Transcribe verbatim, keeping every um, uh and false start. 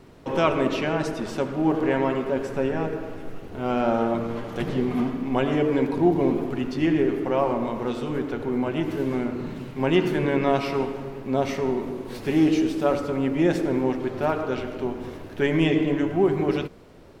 В алтарной части собор, прямо они так стоят, э, таким молебным кругом в пределе правом образует такую молитвенную, молитвенную нашу, нашу встречу с Царством Небесным, может быть так, даже кто, кто имеет к ним любовь, может